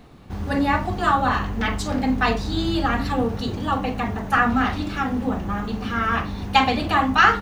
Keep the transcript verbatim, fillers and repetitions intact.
วันนี้พวกเราอ่ะนัดชวนกันไปที่ร้านคาราโอเกะที่เราไปกันประจำอ่ะที่ทางด่วนรามอินทราแกไปด้วยกันปะ